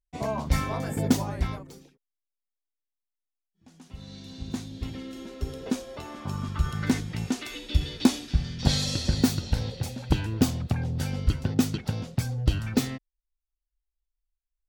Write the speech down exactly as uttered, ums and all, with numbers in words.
Uh, máme se bájet na